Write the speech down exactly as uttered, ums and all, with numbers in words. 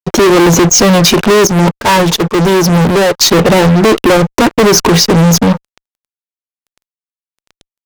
delle sezioni ciclismo, calcio, podismo, bocce, rugby, lotta ed escursionismo.